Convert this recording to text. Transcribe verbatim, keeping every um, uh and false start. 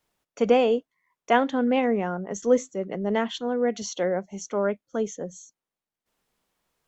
Today, Downtown Marion is listed in the National Register of Historic Places.